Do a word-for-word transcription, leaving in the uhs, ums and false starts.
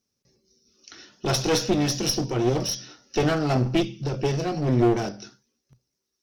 Les tres finestres superiors tenen l'ampit de pedra motllurat.